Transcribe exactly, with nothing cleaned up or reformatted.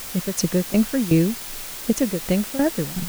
If it's a good thing for you, it's a good thing for everyone.